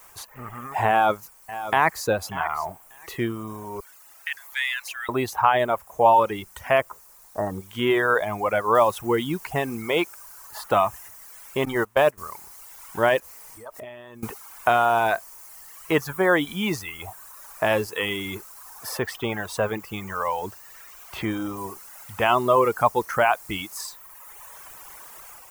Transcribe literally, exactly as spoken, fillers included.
mm-hmm. have, have access now to advanced or at least high enough quality tech and gear and whatever else where you can make stuff in your bedroom, right? Yep. And uh, it's very easy as a sixteen or seventeen year old to download a couple trap beats,